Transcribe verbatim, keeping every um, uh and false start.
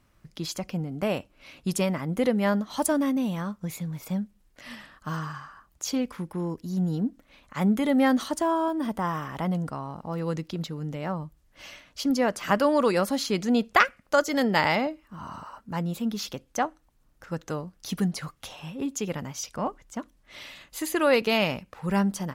듣기 시작했는데 이젠 안 들으면 허전하네요. 웃음 웃음. 아, 칠구구이 님 안 들으면 허전하다라는 거. 어, 이거 느낌 좋은데요. 심지어 자동으로 여섯 시에 눈이 딱 떠지는 날 어, 많이 생기시겠죠? 그것도 기분 좋게 일찍 일어나시고, 그렇죠? 스스로에게 보람찬